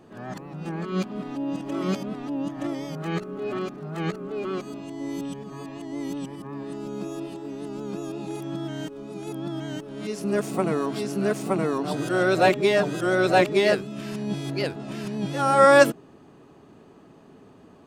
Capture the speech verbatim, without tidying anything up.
Isn't there funner? Isn't there funner? Older they get, older they get, get.